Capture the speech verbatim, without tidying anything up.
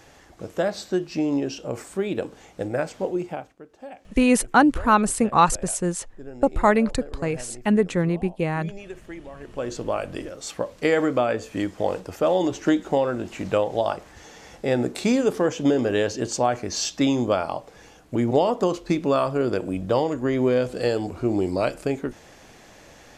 But that's the genius of freedom, and that's what we have to protect. These unpromising auspices, the parting took place, and the journey began. We need a free marketplace of ideas for everybody's viewpoint. The fellow on the street corner that you don't like. And the key to the First Amendment is it's like a steam valve. We want those people out there that we don't agree with and whom we might think are